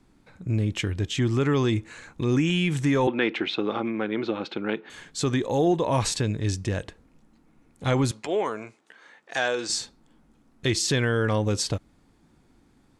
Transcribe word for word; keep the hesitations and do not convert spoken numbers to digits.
nature, that you literally leave the old nature. So I'm, my name is Austin, right? So the old Austin is dead. I was born as a sinner and all that stuff.